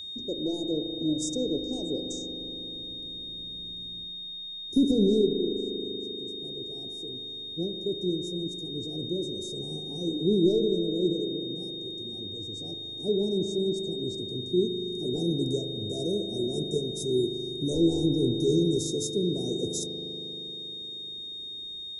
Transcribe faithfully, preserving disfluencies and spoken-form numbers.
but rather more stable coverage. People need insurance if this public option won't put the insurance companies out of business. And I, I we wrote it in a way that it will not put them out of business. I, I want insurance companies to compete. I want them to get better. I want them to no longer game the system by ex-